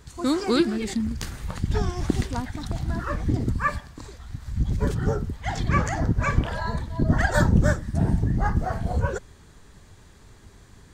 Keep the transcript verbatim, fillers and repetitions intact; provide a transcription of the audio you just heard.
Ui, ui.